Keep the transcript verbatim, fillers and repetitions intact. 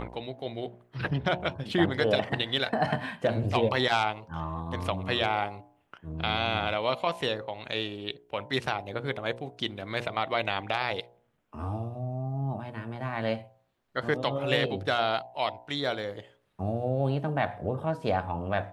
มันโกมุโกมุ อ๋อ ชื่อมันก็จะจำชื่อ เป็นอย่างนี้แหละเป็นสองจำชื่อพยางค์อ๋อเป็นสองพยางค์อือ่ามแต่ว่าข้อเสียของไอ้ผลปีศาจเนี่ยก็คือทำให้ผู้กินเนี่ยไม่สามารถว่ายน้ำได้อ๋อว่ายน้ำไม่ได้เลยก็เอ้คือตกทะเลยปุ๊บจะอ่อนเปลี้ยเลย โอ้งี้ต้องแบบโอ้ยข้อเสียของแบบ